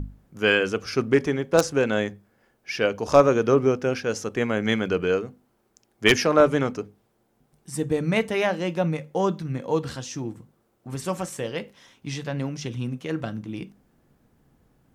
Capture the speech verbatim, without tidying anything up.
וזה פשוט בלתי נתפס בעיניי, שהכוכב הגדול ביותר שהסרטים האימים מדבר, ואי אפשר להבין אותו. זה באמת היה רגע מאוד מאוד חשוב. ובסוף הסרט יש את הנאום של הינקל באנגלית.